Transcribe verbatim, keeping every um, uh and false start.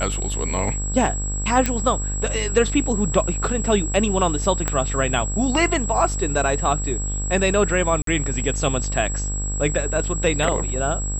Casuals would know. Yeah, casuals know. There's people who, don't, who couldn't tell you anyone on the Celtics roster right now who live in Boston that I talk to, and they know Draymond Green because he gets so much text. Like that, that's what they know, you know?